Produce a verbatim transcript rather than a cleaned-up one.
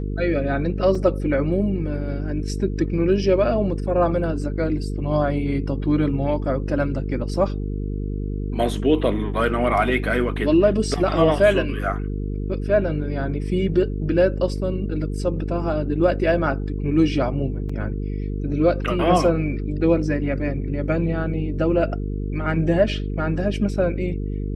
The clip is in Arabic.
ايوه، يعني انت قصدك في العموم آه، هندسة التكنولوجيا بقى ومتفرع منها الذكاء الاصطناعي، تطوير المواقع والكلام ده كده، صح؟ مظبوط، الله ينور عليك، ايوه كده. والله ده بص، لا اللي هو انا اقصده فعلا يعني. فعلا يعني في ب- بلاد اصلا الاقتصاد بتاعها دلوقتي قايم على التكنولوجيا عموما يعني. دلوقتي اه. مثلا دول زي اليابان اليابان يعني دولة ما عندهاش ما عندهاش مثلا ايه